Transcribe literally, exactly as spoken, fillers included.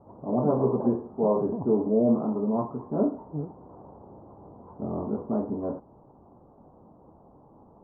I want to have a look at this while it is still warm under the microscope. Yeah. So I'm just making it